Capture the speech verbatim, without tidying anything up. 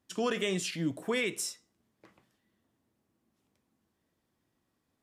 Scored against you. Quit.